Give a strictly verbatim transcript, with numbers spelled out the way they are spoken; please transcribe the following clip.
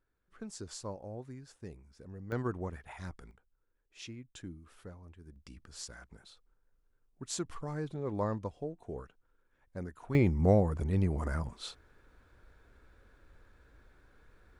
The princess saw all these things and remembered what had happened. She, too, fell into the deepest sadness, which surprised and alarmed the whole court, and the queen more than anyone else.